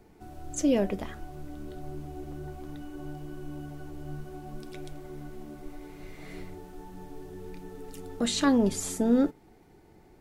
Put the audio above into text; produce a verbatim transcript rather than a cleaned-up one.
så gör du det. Og sjansen